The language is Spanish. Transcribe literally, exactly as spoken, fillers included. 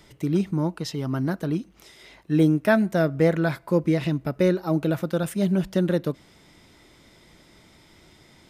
estilismo que se llama Natalie. Le encanta ver las copias en papel, aunque las fotografías no estén retocadas.